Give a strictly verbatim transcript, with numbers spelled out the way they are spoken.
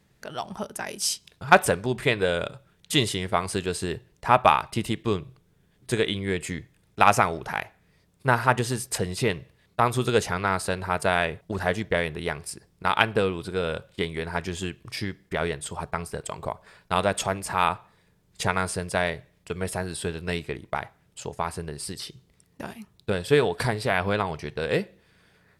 融合在一起。他整部片的进行方式就是他把 T T Boom 这个音乐剧拉上舞台，那他就是呈现当初这个强纳森他在舞台剧表演的样子，然后安德鲁这个演员他就是去表演出他当时的状况，然后再穿插强纳森在准备三十岁的那一个礼拜所发生的事情。对对，所以我看下来会让我觉得，哎，